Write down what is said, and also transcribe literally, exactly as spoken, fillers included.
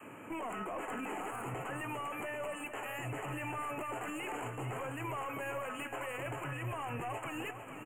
Manga flip, Ali mame wali pe, Ali manga flip, wali mame wali pe, Ali manga flip.